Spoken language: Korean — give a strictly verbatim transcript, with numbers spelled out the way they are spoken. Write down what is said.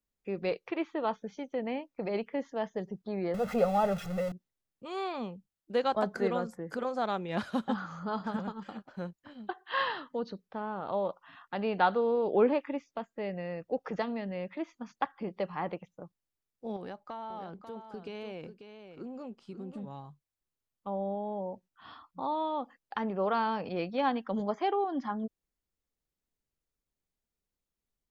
그 매, 크리스마스 시즌에 그 메리 크리스마스를 듣기 위해서 그 영화를 부른. 음, 내가 딱 맞지, 그런 맞지. 그런 사람이야. 어, 좋다. 어, 아니, 나도 올해 크리스마스에는 꼭 그 장면을 크리스마스 딱 될 때 봐야 되겠어. 어, 약간 좀 약간 좀 그게 그게 은근 기분 은근 좋아. 어, 어, 아니, 너랑 얘기하니까 뭔가 새로운 장,